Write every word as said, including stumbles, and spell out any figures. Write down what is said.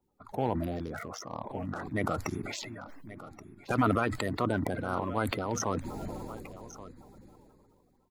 kolme neljäsosaa on negatiivisia. Tämän väitteen todenperää on vaikea osoittaa.